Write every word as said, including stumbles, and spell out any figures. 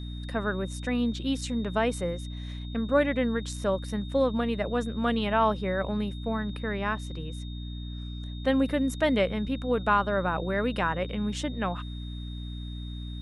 covered with strange Eastern devices, embroidered in rich silks, and full of money that wasn't money at all here, only foreign curiosities. Then we couldn't spend it, and people would bother about where we got it, and we shouldn't know